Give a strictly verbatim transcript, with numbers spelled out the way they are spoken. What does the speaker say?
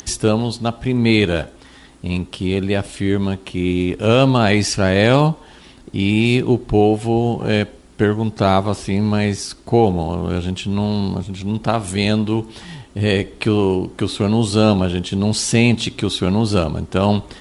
Estamos na primeira, em que ele afirma que ama a Israel, e o povo é, perguntava assim, mas como? A gente não a gente não está vendo é, que, o, que o Senhor nos ama, a gente não sente que o Senhor nos ama. Então,